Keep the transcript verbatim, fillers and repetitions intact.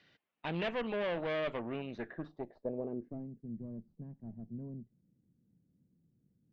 I'm never more aware of a room's acoustics than when I'm trying to enjoy a snack I have no intention